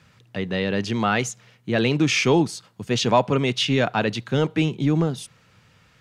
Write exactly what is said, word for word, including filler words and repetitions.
A ideia era demais, e além dos shows, o festival prometia área de camping e uma